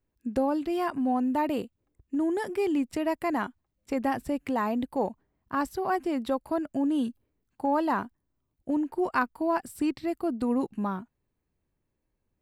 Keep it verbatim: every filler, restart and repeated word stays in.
ᱫᱚᱞ ᱨᱮᱭᱟᱜ ᱢᱚᱱᱫᱟᱲᱮ ᱱᱩᱱᱟᱹᱜ ᱜᱮ ᱞᱤᱪᱟᱹᱲ ᱟᱠᱟᱱᱟ ᱪᱮᱫᱟᱜ ᱥᱮ ᱠᱞᱟᱭᱮᱱᱴ ᱠᱚ ᱟᱥᱚᱜᱼᱟ ᱡᱮ ᱡᱚᱠᱷᱚᱱ ᱩᱱᱤᱭ ᱠᱚᱞᱟ ᱩᱱᱠᱩ ᱟᱠᱚᱣᱟᱜ ᱥᱤᱴ ᱨᱮᱠᱚ ᱫᱩᱲᱩᱵ ᱢᱟ ᱾